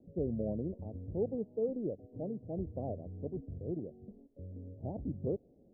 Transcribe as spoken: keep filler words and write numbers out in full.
Tuesday morning, October thirtieth, twenty twenty-five. October thirtieth. Happy birthday.